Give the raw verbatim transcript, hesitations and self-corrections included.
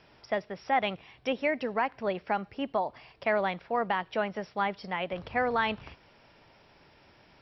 says the setting to hear directly from people. Caroline Forbach joins us live tonight. And Caroline,